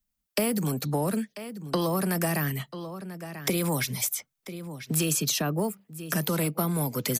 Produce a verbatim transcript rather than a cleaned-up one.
Эдмунд Борн, Лорна Гарана. Тревожность. Десять шагов, которые помогут избавиться